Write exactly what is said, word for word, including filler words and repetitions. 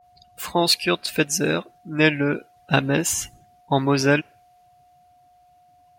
Franz Kurt Fetzer naît le à Metz, en Moselle.